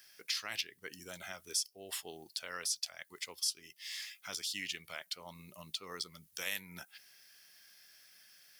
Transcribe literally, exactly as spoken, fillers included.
but tragic that you then have this awful terrorist attack, which obviously has a huge impact on, on tourism. And then